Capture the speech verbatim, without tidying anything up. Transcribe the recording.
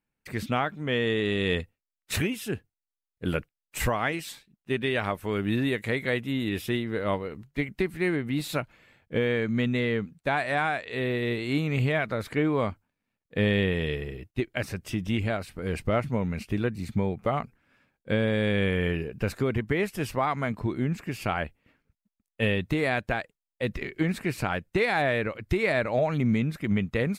skal snakke med Trisse, eller Trice. Det er det, jeg har fået at vide. Jeg kan ikke rigtig se, og det, det, det vil vise sig. Øh, men øh, der er øh, en her, der skriver, øh, det, altså til de her spørgsmål, man stiller de små børn, øh, der skriver, det bedste svar, man kunne ønske sig, øh, det er, der, at ønske sig, det er, et, det er et ordentligt menneske, men Dan,